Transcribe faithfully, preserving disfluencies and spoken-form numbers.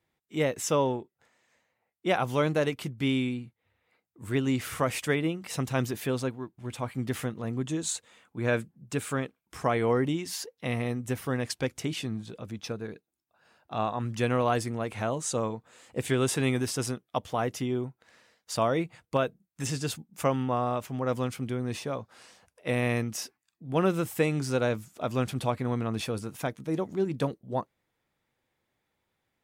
Yeah, so yeah, I've learned that it could be really frustrating. Sometimes it feels like we're we're talking different languages. We have different priorities and different expectations of each other. Uh, I'm generalizing like hell, so if you're listening and this doesn't apply to you, sorry, but this is just from uh, from what I've learned from doing this show. And one of the things that I've I've learned from talking to women on the show is that the fact that they don't really don't want